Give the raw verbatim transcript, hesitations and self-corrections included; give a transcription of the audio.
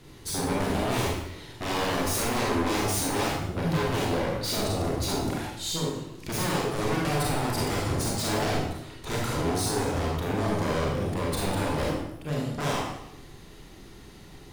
指标呃三到五天十量很多那个销售人进来。是。可是可能大家这个合资之外，它可能是呃多么的一个传统的。对。那